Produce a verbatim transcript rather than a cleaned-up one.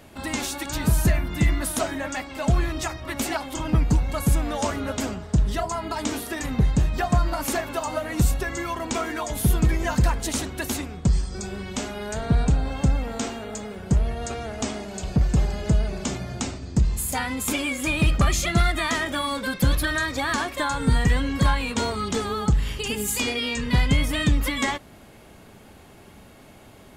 Değişti ki sevdiğimi söylemekle, oyuncak ve tiyatronun kuklasını oynadım. Yalandan yüzlerin, yalandan sevdaları, istemiyorum böyle olsun, dünya kaç çeşittesin. Sensizlik başıma dert oldu, tutunacak dallarım kayboldu. Hislerimden üzüntüden